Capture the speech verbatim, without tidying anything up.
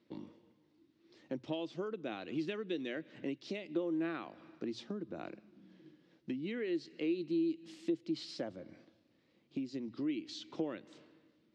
And Paul's heard about it. He's never been there, and he can't go now, but he's heard about it. The year is A D fifty-seven. He's in Greece, Corinth.